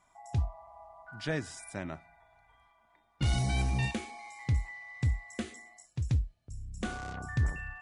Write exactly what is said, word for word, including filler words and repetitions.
Jazz scena.